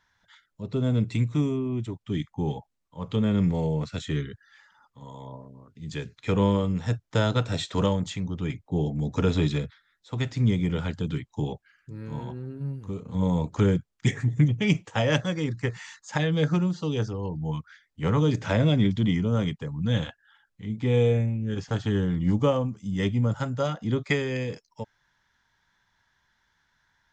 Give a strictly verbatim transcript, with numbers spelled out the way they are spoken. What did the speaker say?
어떤 애는 딩크족도 있고, 어떤 애는 뭐 사실 어 이제 결혼했다가 다시 돌아온 친구도 있고, 뭐 그래서 이제 소개팅 얘기를 할 때도 있고, 어 음, 그 어 그래 굉장히 다양하게 이렇게 삶의 흐름 속에서 뭐 여러 가지 다양한 일들이 일어나기 때문에 이게 사실 육아 얘기만 한다 이렇게